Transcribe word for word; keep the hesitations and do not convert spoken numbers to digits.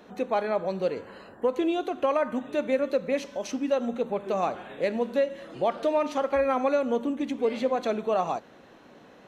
ঢুকতে পারে না বন্দরে। প্রতিনিয়ত ট্রলার ঢুকতে বের হতে বেশ অসুবিধার মুখে পড়তে হয়। এর মধ্যে বর্তমান সরকারের আমলেও নতুন কিছু পরিষেবা চালু করা হয়।